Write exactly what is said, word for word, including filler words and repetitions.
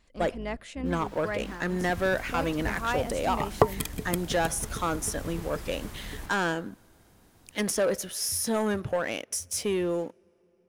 like not working. I'm never having an actual day off. I'm just constantly working. Um, and so it's so important to